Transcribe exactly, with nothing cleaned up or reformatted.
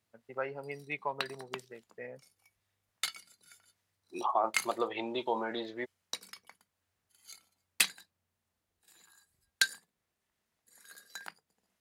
कि भाई हम हिंदी कॉमेडी मूवीज देखते हैं। हाँ मतलब हिंदी कॉमेडीज भी